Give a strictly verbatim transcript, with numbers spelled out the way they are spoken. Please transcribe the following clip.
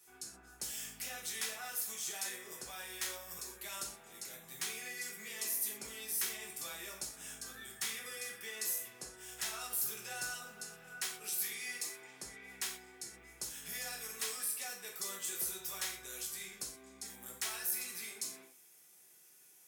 Как же я скучаю по ее рукам, и как ты милее вместе мы с ней вдвоем. Под любимые песни Амстердам жди. Я вернусь, когда кончатся твои дожди, и мы посидим